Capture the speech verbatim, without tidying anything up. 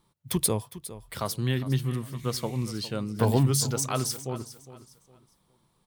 Tut's auch. Tut's auch. Krass, mir, mich würde das verunsichern. Warum? Ich wüsste das alles vor.